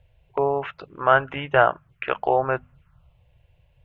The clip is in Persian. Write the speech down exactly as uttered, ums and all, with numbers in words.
گفت من دیدم که قوم